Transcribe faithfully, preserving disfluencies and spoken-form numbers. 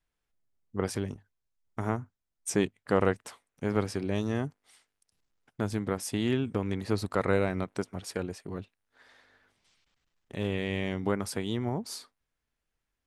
Brasileña. Ajá. Sí, correcto. Es brasileña. Nació en Brasil, donde inició su carrera en artes marciales igual. Eh, bueno, seguimos.